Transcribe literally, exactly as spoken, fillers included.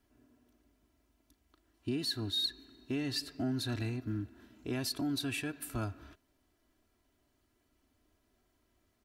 Jesus, er ist unser Leben, er ist unser Schöpfer.